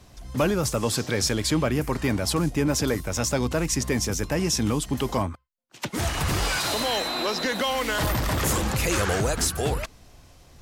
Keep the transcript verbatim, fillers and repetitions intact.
Válido hasta doce tres. Selección varía por tienda. Solo en tiendas selectas. Hasta agotar existencias. Detalles en Lowe's punto com. Come on, let's get going now. From K M O X Sports.